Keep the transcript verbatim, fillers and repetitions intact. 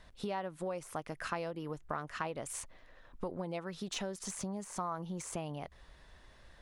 He had a voice like a coyote with bronchitis, but whenever he chose to sing his song, he sang it.